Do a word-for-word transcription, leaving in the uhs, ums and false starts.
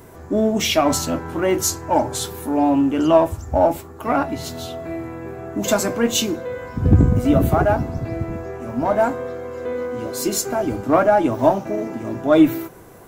Who shall separate us from the love of Christ? Who shall separate you? Is it your father, your mother, your sister, your brother, your uncle, your boyfriend,